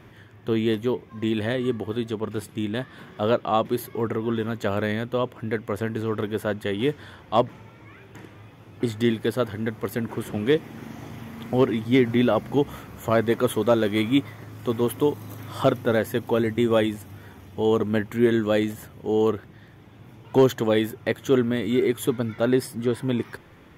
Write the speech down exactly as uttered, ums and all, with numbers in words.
तो ये जो डील है ये बहुत ही ज़बरदस्त डील है। अगर आप इस ऑर्डर को लेना चाह रहे हैं तो आप हंड्रेड परसेंट इस ऑर्डर के साथ जाइए, आप इस डील के साथ हंड्रेड परसेंट खुश होंगे और ये डील आपको फ़ायदे का सौदा लगेगी। तो दोस्तों हर तरह से क्वालिटी वाइज और मटेरियल वाइज और कॉस्ट वाइज एक्चुअल में ये एक सौ पैंतालीस जो इसमें लिखा